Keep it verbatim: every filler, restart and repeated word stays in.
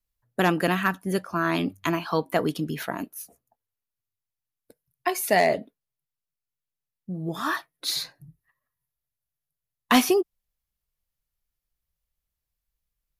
but I'm going to have to decline, and I hope that we can be friends. I said, what? I think